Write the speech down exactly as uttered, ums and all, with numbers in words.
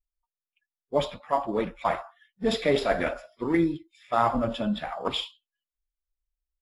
What's the proper way to pipe? In this case, I've got three five hundred ton towers.